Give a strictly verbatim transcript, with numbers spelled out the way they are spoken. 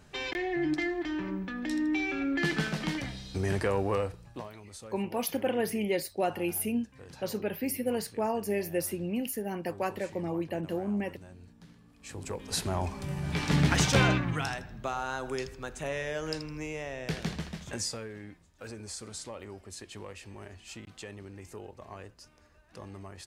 Composta per les illes quatre i cinc, la superfície de les quals és de cinc mil setanta-quatre coma vuitanta-un metres. And so I was in this sort of slightly awkward situation where she genuinely thought that I had done the most